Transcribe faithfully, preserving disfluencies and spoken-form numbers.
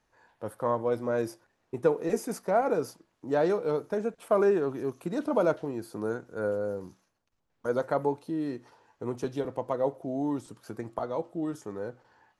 para ficar uma voz mais... Então, esses caras... E aí, eu, eu até já te falei, eu, eu queria trabalhar com isso, né? É, mas acabou que eu não tinha dinheiro para pagar o curso, porque você tem que pagar o curso, né?